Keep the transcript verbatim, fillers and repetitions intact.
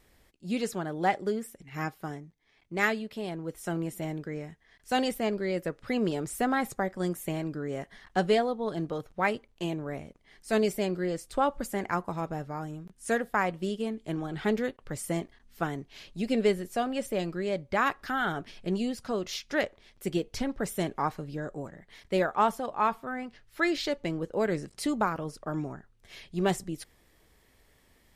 You just want to let loose and have fun. Now you can with Sonia Sangria. Sonia Sangria is a premium, semi-sparkling sangria, available in both white and red. Sonia Sangria is twelve percent alcohol by volume, certified vegan, and one hundred percent fun. You can visit sonia sangria dot com and use code STRIPT to get ten percent off of your order. They are also offering free shipping with orders of two bottles or more. You must be